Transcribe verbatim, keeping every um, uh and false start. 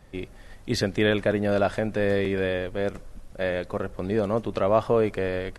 y, y sentir el cariño de la gente y de ver eh, correspondido, ¿no?, tu trabajo y que,